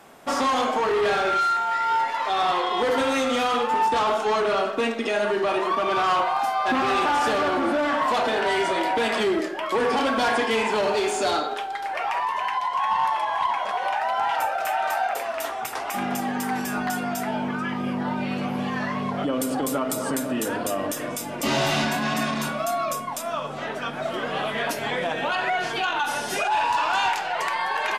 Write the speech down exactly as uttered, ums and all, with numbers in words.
Song for you guys. Uh, we're Million Young from South Florida. Thanks again, everybody, for coming out and being so fucking amazing. Thank you. We're coming back to Gainesville ASAP. Yo, this goes out to Cynthia, though.